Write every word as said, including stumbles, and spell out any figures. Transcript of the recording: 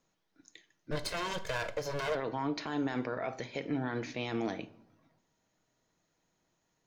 Metallica is another longtime member of the Hit and Run family.